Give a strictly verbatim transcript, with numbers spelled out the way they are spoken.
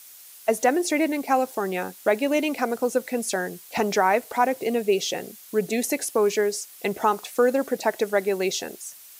As demonstrated in California, regulating chemicals of concern can drive product innovation, reduce exposures, and prompt further protective regulations.